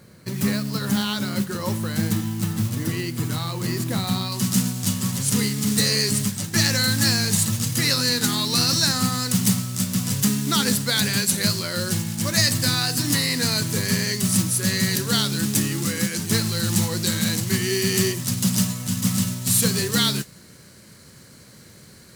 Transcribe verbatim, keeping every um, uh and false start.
Hitler had a girlfriend who he could always call. Sweetened his bitterness, feeling all alone. Not as bad as Hitler, but it doesn't mean a thing, since they'd rather be with Hitler more than me. So they'd rather